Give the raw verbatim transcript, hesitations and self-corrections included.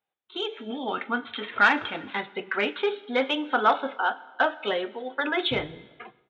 Keith Ward once described him as the greatest living philosopher of global religion.